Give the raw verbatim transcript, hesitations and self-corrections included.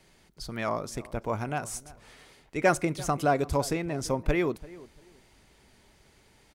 som jag siktar på härnäst. Det är ganska intressant läge att ta sig in i en sån period.